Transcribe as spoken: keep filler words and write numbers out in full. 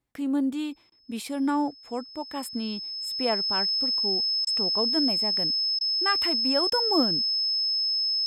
खैमोन दि बिसोरनाव Ford फ'कासनि sphere पार्टसफोरखौ स्टकआव दोन्नाय जागोन, नाथाय बेयाव दंमोन।